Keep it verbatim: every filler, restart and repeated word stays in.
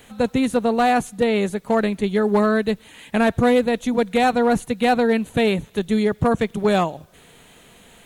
that these are the last days according to your word, and I pray that you would gather us together in faith to do your perfect will.